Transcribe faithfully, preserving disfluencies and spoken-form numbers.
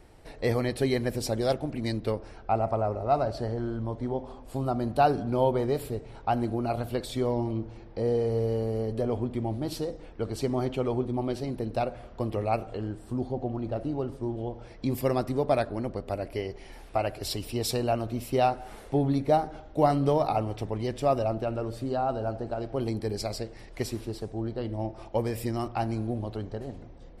es honesto y es necesario dar cumplimiento a la palabra dada. Ese es el motivo fundamental. No obedece a ninguna reflexión eh, de los últimos meses. Lo que sí hemos hecho en los últimos meses es intentar controlar el flujo comunicativo, el flujo informativo para que, bueno, pues para que, para que se hiciese la noticia pública cuando a nuestro proyecto, Adelante Andalucía, Adelante Cádiz, pues le interesase que se hiciese pública y no obedeciendo a ningún otro interés, ¿no?